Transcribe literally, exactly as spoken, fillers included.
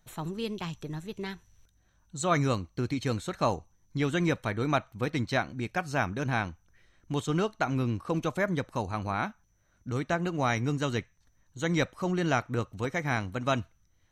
phóng viên Đài Tiếng nói Việt Nam. Do ảnh hưởng từ thị trường xuất khẩu, nhiều doanh nghiệp phải đối mặt với tình trạng bị cắt giảm đơn hàng. Một số nước tạm ngừng không cho phép nhập khẩu hàng hóa, đối tác nước ngoài ngưng giao dịch, doanh nghiệp không liên lạc được với khách hàng, vân vân.